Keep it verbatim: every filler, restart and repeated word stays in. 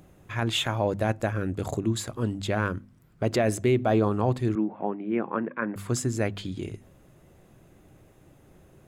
حل شهادت دهند به خلوص آن جمع و جذبه بیانات روحانی آن انفس زکیه.